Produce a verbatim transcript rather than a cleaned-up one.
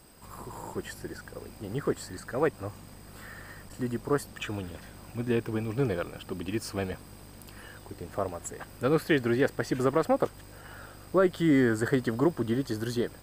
хочется рисковать. Не, не хочется рисковать, но люди просят, почему нет. Мы для этого и нужны, наверное, чтобы делиться с вами какой-то информацией. До новых встреч, друзья. Спасибо за просмотр. Лайки, заходите в группу, делитесь с друзьями.